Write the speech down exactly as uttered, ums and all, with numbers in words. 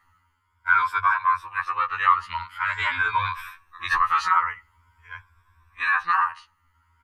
And also behind us, we have to work for the this month, and at the end of the month, we get our first salary. Yeah. Yeah, that's mad.